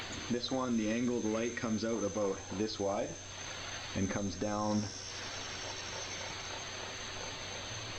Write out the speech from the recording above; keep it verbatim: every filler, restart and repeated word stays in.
This one, the angle of the light comes out about this wide and comes down